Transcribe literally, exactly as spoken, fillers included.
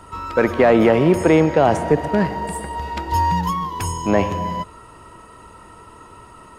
पर क्या यही प्रेम का अस्तित्व है? नहीं,